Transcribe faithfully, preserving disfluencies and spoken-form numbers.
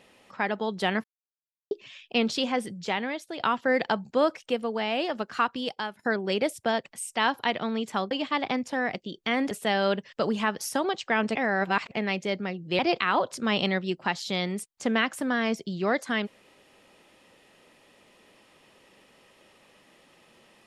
incredible Jennifer, and she has generously offered a book giveaway of a copy of her latest book, Stuff I'd Only Tell You How to Enter, at the end episode. But we have so much ground to cover, and I did my edit out my interview questions to maximize your time.